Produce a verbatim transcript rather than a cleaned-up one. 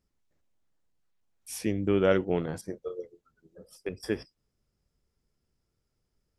Sin duda alguna, sin duda alguna. Sí, sí.